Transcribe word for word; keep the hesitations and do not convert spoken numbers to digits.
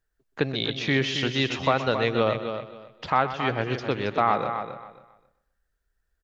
跟你去实际穿的那个差距还是特别大的。